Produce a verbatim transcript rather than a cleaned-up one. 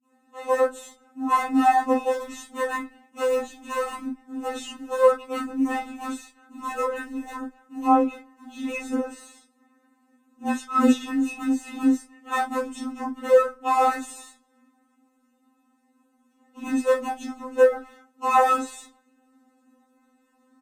Jesus. As Christians and saints have them to prepare us. Use them to prepare us.